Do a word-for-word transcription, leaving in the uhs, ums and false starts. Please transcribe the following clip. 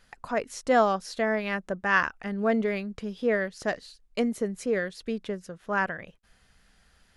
quite still, staring at the bat, and wondering to hear such insincere speeches of flattery.